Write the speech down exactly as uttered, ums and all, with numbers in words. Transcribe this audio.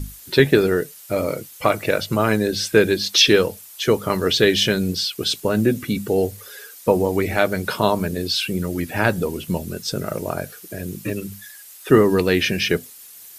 particular uh, podcast, mine, is that it's chill, chill conversations with splendid people. But what we have in common is, you know, we've had those moments in our life, and, and through a relationship,